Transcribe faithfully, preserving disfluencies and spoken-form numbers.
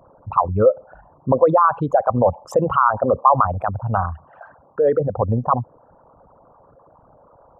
เผาเยอะมันก็ยากที่จะกำหนดเส้นทางกำหนดเป้าหมายในการพัฒนาเลยเป็นเหตุผลนึงท